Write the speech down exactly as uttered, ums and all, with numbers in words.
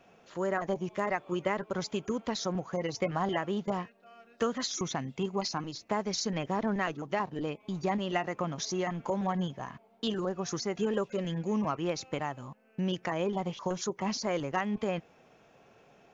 fuera a dedicar a cuidar prostitutas o mujeres de mala vida. Todas sus antiguas amistades se negaron a ayudarle y ya ni la reconocían como amiga. Y luego sucedió lo que ninguno había esperado. Micaela dejó su casa elegante en